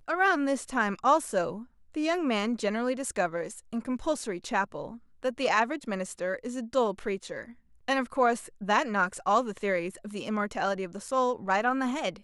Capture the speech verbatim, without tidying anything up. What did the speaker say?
Around this time also, the young man generally discovers in compulsory chapel that the average minister is a dull preacher. And of course, that knocks all the theories of the immortality of the soul right on the head.